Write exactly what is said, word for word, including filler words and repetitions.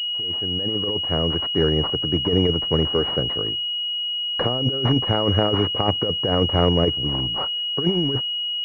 many little towns experienced at the beginning of the twenty-first century. Condos and townhouses popped up downtown like weeds, bringing with